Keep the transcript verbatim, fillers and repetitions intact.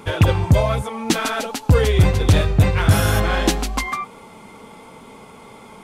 Tell them boys I'm not afraid to let